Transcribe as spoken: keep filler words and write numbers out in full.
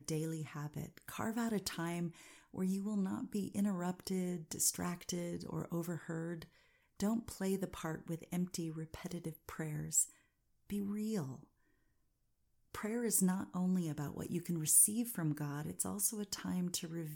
daily habit. Carve out a time where you will not be interrupted, distracted, or overheard. Don't play the part with empty, repetitive prayers. Be real. Prayer is not only about what you can receive from God, it's also a time to reveal